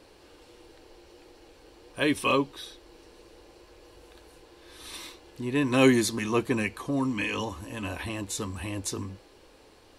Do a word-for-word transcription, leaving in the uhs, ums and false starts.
Hey folks, you didn't know you was going to be looking at cornmeal in a handsome, handsome